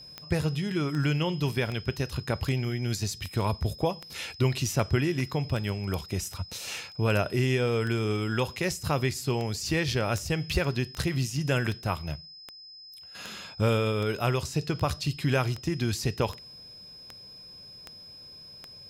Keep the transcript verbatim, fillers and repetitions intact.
perdu le, le nom d'Auvergne. Peut-être qu'après, il nous, il nous expliquera pourquoi. Donc, il s'appelait Les Compagnons, l'orchestre. Voilà. Et euh, le, l'orchestre avait son siège à Saint-Pierre-de-Trévisy, dans le Tarn. Euh, alors, cette particularité de cet orchestre,